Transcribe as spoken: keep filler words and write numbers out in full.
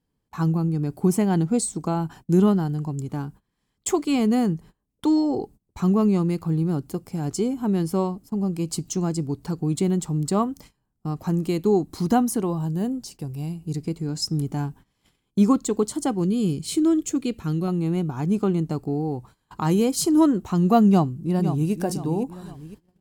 방광염에 고생하는 횟수가 늘어나는 겁니다. 초기에는 또 방광염에 걸리면 어떻게 하지 하면서 성관계에 집중하지 못하고 이제는 점점 관계도 부담스러워하는 지경에 이르게 되었습니다. 이곳저곳 찾아보니 신혼 초기 방광염에 많이 걸린다고 아예 신혼 방광염이라는 얘기까지도